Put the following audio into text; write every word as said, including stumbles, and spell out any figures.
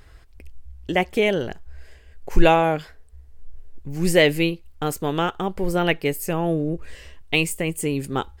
laquelle couleur vous avez en ce moment en posant la question ou instinctivement.